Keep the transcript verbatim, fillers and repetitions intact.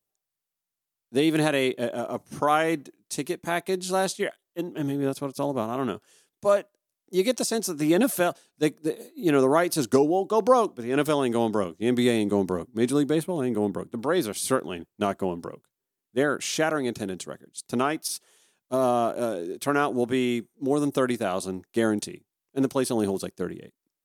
They even had a, a, a Pride ticket package last year, and, and maybe that's what it's all about. I don't know. But you get the sense that the N F L, the, the, you know, the right says go won't go broke, but the N F L ain't going broke. The N B A ain't going broke. Major League Baseball ain't going broke. The Braves are certainly not going broke. They're shattering attendance records. Tonight's uh, uh, turnout will be more than thirty thousand, guaranteed. And the place only holds like thirty-eight.